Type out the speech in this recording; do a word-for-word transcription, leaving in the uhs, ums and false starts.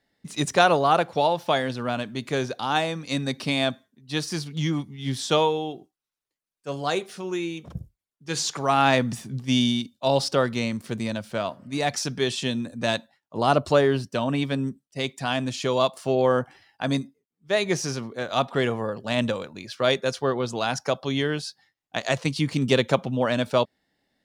It's, it's got a lot of qualifiers around it because I'm in the camp, just as you you so delightfully described the All-Star game for the N F L, the exhibition that a lot of players don't even take time to show up for. I mean, Vegas is an upgrade over Orlando, at least, right? That's where it was the last couple of years. I, I think you can get a couple more N F L